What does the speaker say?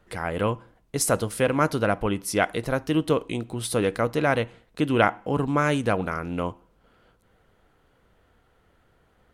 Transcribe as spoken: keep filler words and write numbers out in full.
Cairo è stato fermato dalla polizia e trattenuto in custodia cautelare che dura ormai da un anno.